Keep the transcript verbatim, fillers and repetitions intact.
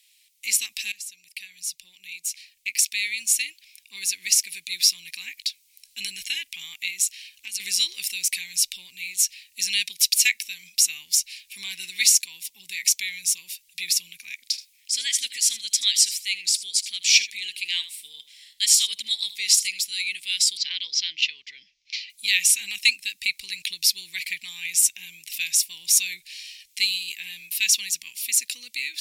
is that person with care and support needs experiencing or is at risk of abuse or neglect? And then the third part is, as a result of those care and support needs, is unable to protect themselves from either the risk of or the experience of abuse or neglect. So let's look at some of the types of things sports clubs should be looking out for. Let's start with the more obvious things that are universal to adults and children. Yes, and I think that people in clubs will recognise um, the first four. So the um, first one is about physical abuse.